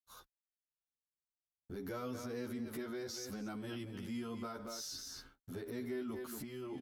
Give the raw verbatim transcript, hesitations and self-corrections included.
וגר זאב עם כבש, ונמר עם גדיר בץ, ועגל וכפיר